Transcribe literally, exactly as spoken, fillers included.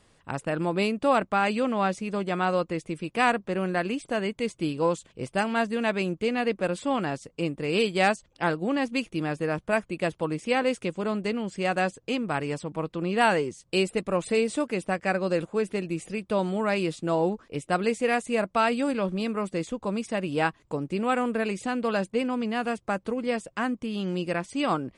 Hasta el momento, Arpaio no ha sido llamado a testificar, pero en la lista de testigos están más de una veintena de personas, entre ellas algunas víctimas de las prácticas policiales que fueron denunciadas en varias oportunidades. Este proceso, que está a cargo del juez del distrito Murray Snow, establecerá si Arpaio y los miembros de su comisaría continuaron realizando las denominadas patrullas anti-inmigración,